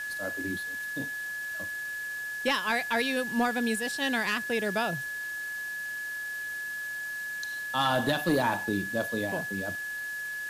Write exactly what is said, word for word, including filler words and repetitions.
start producing. You know? Yeah. Are, are you more of a musician or athlete or both? Uh, definitely athlete. Definitely cool. athlete. I